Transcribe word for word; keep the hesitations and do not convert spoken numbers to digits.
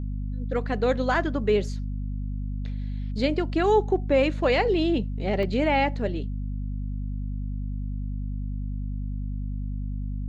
um trocador do lado do berço. Gente, o que eu ocupei foi ali, era direto ali.